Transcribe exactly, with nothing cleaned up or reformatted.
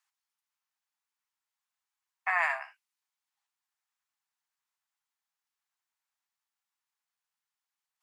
อ่า